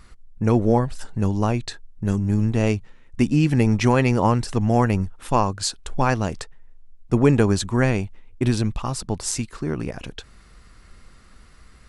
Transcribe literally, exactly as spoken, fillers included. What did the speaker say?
No warmth, no light, no noonday, the evening joining on to the morning, fogs, twilight. The window is gray. It is impossible to see clearly at it.